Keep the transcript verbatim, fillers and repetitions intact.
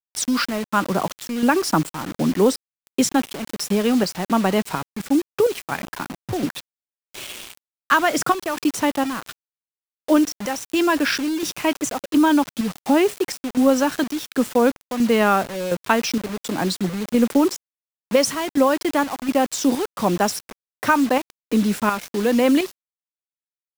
zu schnell fahren oder auch zu langsam fahren grundlos, ist natürlich ein Kriterium, weshalb man bei der Fahrprüfung durchfallen kann. Punkt. Aber es kommt ja auch die Zeit danach. Und das Thema Geschwindigkeit ist auch immer noch die häufigste Ursache, dicht gefolgt von der äh, falschen Benutzung eines Mobiltelefons, weshalb Leute dann auch wieder zurückkommen. Das Comeback in die Fahrschule, nämlich